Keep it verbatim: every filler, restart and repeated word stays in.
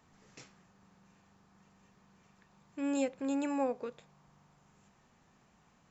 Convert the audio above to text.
нет мне не могут